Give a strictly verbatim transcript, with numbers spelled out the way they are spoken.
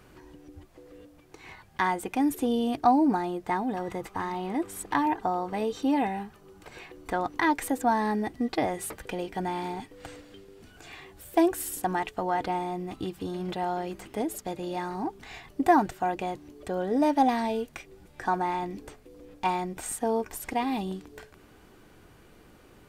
As you can see, all my downloaded files are over here. To access one, just click on it. Thanks so much for watching. If you enjoyed this video, don't forget to leave a like, comment and subscribe.